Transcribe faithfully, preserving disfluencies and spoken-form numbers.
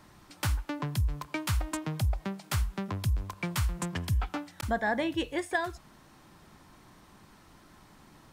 बता दें कि इस साल